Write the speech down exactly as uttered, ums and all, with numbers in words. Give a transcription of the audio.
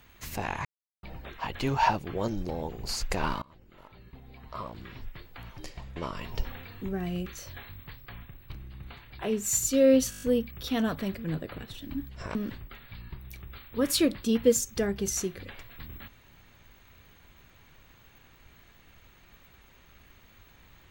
fact, I do have one long scar. Um, mind. Right. I seriously cannot think of another question. Um, what's your deepest, darkest secret?